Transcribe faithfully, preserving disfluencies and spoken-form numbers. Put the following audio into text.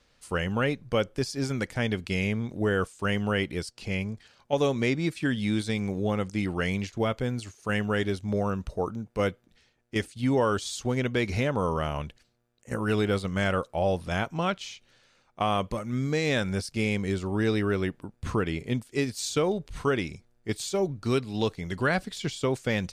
frame rate, but this isn't the kind of game where frame rate is king. Although maybe if you're using one of the ranged weapons, frame rate is more important. But if you are swinging a big hammer around, it really doesn't matter all that much. Uh, but man, this game is really, really pretty. And it's so pretty. It's so good looking. The graphics are so fantastic.